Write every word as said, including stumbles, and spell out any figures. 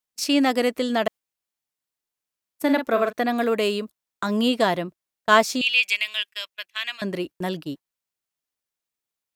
കാശി നഗരത്തിൽ നടക്കുന്ന വികസന പ്രവർത്തനങ്ങളുടെയും അംഗീകാരം കാശിയിലെ ജനങ്ങൾക്ക് പ്രധാനമന്ത്രി നൽകി.